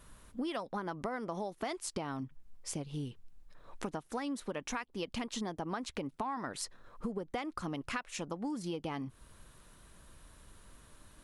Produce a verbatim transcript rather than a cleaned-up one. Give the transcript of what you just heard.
"We don't want to burn the whole fence down," said he, "for the flames would attract the attention of the Munchkin farmers, who would then come and capture the Woozy again."